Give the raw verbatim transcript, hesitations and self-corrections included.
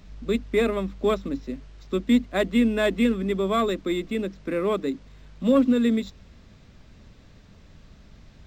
быть первым в космосе, вступить один на один в небывалый поединок с природой. Можно ли мечтать